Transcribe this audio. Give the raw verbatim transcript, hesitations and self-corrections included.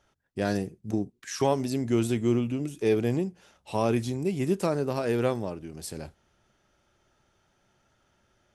Yani bu şu an bizim gözle görüldüğümüz evrenin haricinde yedi tane daha evren var diyor mesela.